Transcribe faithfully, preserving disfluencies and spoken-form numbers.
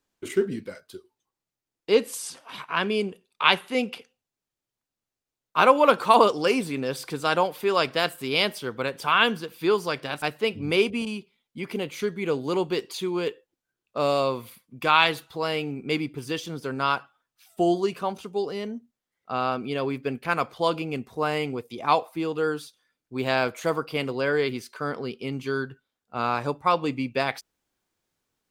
attribute that to? It's, I mean, I think, I don't want to call it laziness because I don't feel like that's the answer, but at times it feels like that. I think maybe you can attribute a little bit to it of guys playing maybe positions they're not fully comfortable in. Um, you know, we've been kind of plugging and playing with the outfielders. We have Trevor Candelaria. He's currently injured. Uh, he'll probably be back